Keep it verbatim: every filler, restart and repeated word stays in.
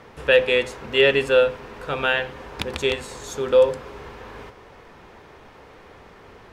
package, there is a command which is sudo